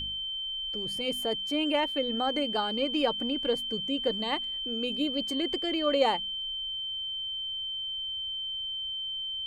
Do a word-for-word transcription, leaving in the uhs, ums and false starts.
तुसें सच्चें गै फिल्मा दे गाने दी अपनी प्रस्तुति कन्नै मिगी विचलत करी ओड़ेआ ऐ।